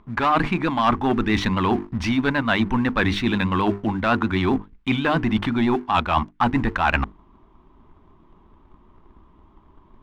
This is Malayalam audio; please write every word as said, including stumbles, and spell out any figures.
ഗാർഹിക മാർഗോപദേശങ്ങളോ ജീവന നൈപുണ്യ പരിശീലനങ്ങളോ ഉണ്ടാകുകയോ ഇല്ലാതിരിക്കുകയോ ആകാം അതിന്റെ കാരണം.